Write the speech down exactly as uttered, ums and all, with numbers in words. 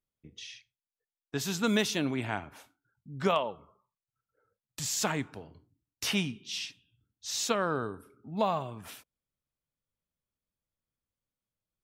This is the mission we have. Go, disciple, teach, serve, love.